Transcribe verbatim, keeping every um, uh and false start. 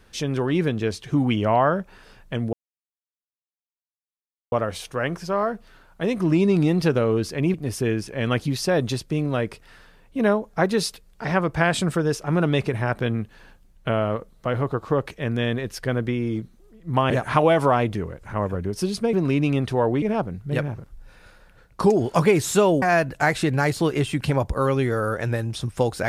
or even just who we are and what, what our strengths are, I think leaning into those and weaknesses, and like you said, just being like, you know, I just, I have a passion for this. I'm going to make it happen uh, by hook or crook. And then it's going to be my, yeah. however I do it, however I do it. So just maybe leaning into our week, it happen, make yep. it happen. Cool. Okay. So I had actually a nice little issue came up earlier, and then some folks